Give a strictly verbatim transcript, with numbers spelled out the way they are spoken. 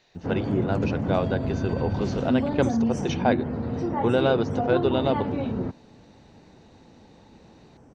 الفريق اللي انا بشجعه ده كسب او خسر، انا كده كده ما استفدتش حاجه. كل اللي انا بستفاده اللي انا